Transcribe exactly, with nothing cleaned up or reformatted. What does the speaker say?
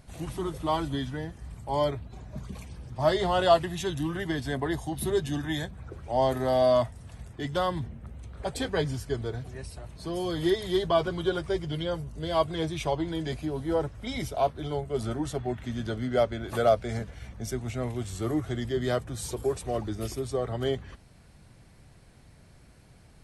खूबसूरत फ्लावर्स बेच रहे हैं और भाई हमारे आर्टिफिशियल ज्वेलरी बेच रहे हैं। बड़ी खूबसूरत ज्वेलरी है और एकदम अच्छे प्राइसेस के अंदर है। yes, सो so, यही यही बात है। मुझे लगता है कि दुनिया में आपने ऐसी शॉपिंग नहीं देखी होगी और प्लीज आप इन लोगों को जरूर सपोर्ट कीजिए। जब भी आप इधर आते हैं इनसे कुछ ना कुछ जरूर खरीदिए। We have to support small businesses और हमें